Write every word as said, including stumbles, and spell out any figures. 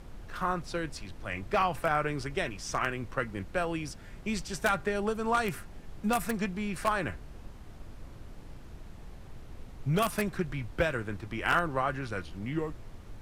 concerts, he's playing golf outings. Again, he's signing pregnant bellies. He's just out there living life. Nothing could be finer. Nothing could be better than to be Aaron Rodgers as New York